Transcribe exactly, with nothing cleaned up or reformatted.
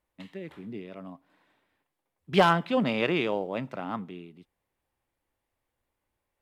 e quindi erano bianchi o neri o entrambi.